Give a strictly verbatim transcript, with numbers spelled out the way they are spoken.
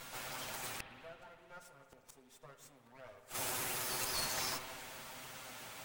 You gotta be messing with it until you start seeing red.